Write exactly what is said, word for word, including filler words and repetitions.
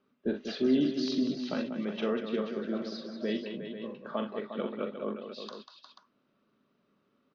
The three soon find the majority of the rooms vacant and contact local authorities.